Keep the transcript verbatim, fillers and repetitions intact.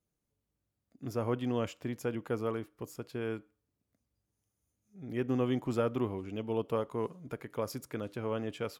za hodinu až štyridsať ukázali v podstate jednu novinku za druhou. Že nebolo to ako také klasické naťahovanie času.